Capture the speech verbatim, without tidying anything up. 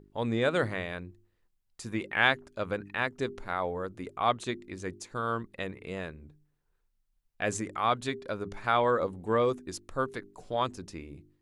On the other hand, to the act of an active power, the object is a term and end. As the object of the power of growth is perfect quantity,